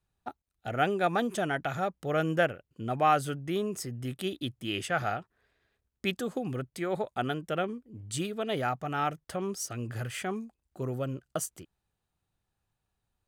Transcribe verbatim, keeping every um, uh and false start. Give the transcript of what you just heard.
रङ्गमञ्चनटः पुरन्दर् नवाज़ुद्दीन् सिद्दिकी इत्येषः, पितुः मृत्योः अनन्तरं जीवनयापनार्थं सङ्घर्षं कुर्वन् अस्ति।